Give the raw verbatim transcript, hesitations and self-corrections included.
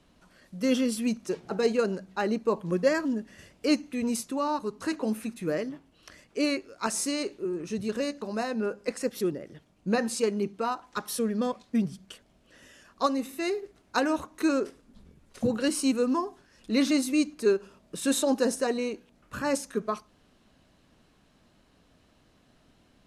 des jésuites à Bayonne à l'époque moderne est une histoire très conflictuelle et assez, euh, je dirais, quand même exceptionnelle, même si elle n'est pas absolument unique. En effet, alors que progressivement, les jésuites se sont installés presque partout